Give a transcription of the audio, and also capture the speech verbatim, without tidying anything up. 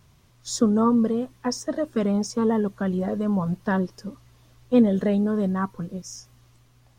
Su nombre hace referencia a la localidad de Montalto, en el Reino de Nápoles.